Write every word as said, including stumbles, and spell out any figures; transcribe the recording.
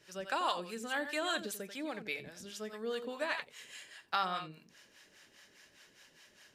He's like, oh, he's an archaeologist like you want to be. And it was just like a really cool guy. Um,